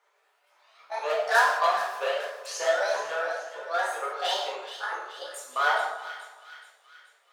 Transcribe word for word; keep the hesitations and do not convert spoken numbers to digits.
And the top of the cylinder was painted on its body.